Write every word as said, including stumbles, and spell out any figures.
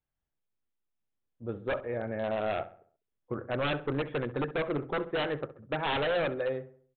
بالظبط يعني. آه، كل- انواع الكونكشن انت لسه واخد الكورس يعني فبتتباهى عليا ولا ايه؟